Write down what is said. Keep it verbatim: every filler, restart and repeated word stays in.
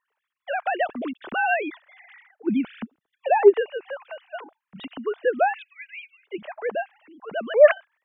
muito mais. Por isso, traz essa sensação de que você vai por livre ter que acordar às cinco da manhã.